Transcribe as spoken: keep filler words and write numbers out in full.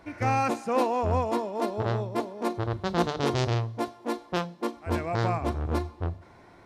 caso. Dale, papá.